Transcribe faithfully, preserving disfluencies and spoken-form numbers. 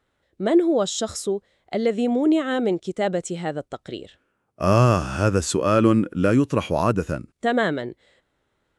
من هو الشخص الذي منع من كتابة هذا التقرير؟ آه، هذا سؤال لا يطرح عادة. تماماً.